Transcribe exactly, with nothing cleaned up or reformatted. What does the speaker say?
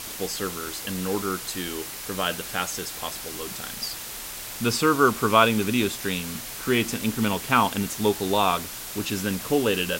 multiple servers in order to provide the fastest possible load times. The server providing the video stream creates an incremental count in its local log, which is then collated at